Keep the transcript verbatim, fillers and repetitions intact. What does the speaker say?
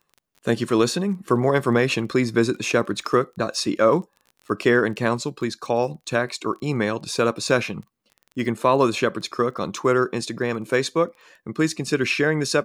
Thank you for listening. For more information, please visit the shepherds crook dot co. For care and counsel, please call, text, or email to set up a session. You can follow The Shepherd's Crook on Twitter, Instagram, and Facebook, and please consider sharing this episode